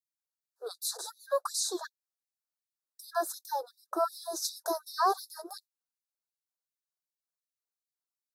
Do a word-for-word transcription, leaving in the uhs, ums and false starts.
見つけるのかしら。この世界にもこういう習慣があるのね。